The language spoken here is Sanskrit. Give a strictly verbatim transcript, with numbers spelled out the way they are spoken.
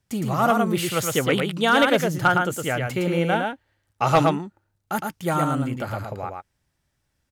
प्रतिवारं विश्वस्य वैज्ञानिकसिद्धान्तस्य अध्ययनेन अहम् अत्यानन्दितः भवामि।